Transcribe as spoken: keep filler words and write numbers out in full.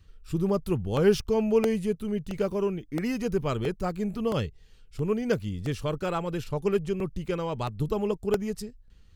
শুধুমাত্র বয়স কম বলেই যে তুমি টিকাকরণ এড়িয়ে যেতে পারবে তা কিন্তু নয়। শোনোনি নাকি যে সরকার আমাদের সকলের জন্য টিকা নেওয়া বাধ্যতামূলক করে দিয়েছে?